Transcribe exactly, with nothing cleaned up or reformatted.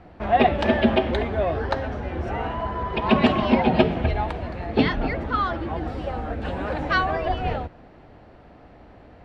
Hey, where you going? Right here. Get off of it. Yep, you're tall. You can see over. How are you?